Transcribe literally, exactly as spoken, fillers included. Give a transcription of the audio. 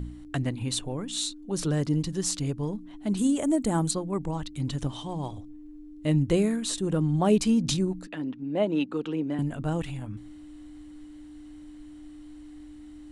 And then his horse was led into the stable, and he and the damsel were brought into the hall. And there stood a mighty duke and many goodly men about him.